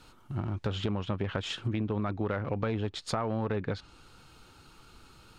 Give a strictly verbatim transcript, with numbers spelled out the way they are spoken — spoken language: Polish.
też gdzie można wjechać windą na górę, obejrzeć całą Rygę.